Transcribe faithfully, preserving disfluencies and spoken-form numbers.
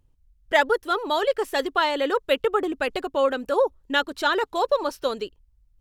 ప్రభుత్వం మౌలిక సదుపాయాలలో పెట్టుబడులు పెట్టకపోవడంతో నాకు చాలా కోపమొస్తోంది.